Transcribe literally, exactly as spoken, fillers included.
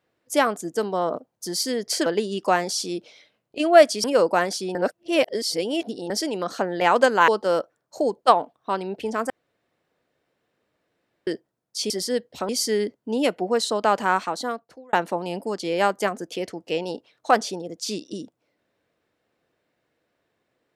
这样子这么只是赤裸利益关系，因为其实有关系呢，是因是你们很聊得来的互动，好，你们平常在其实是朋友，其实你也不会收到他好像突然逢年过节要这样子贴图给你，唤起你的记忆。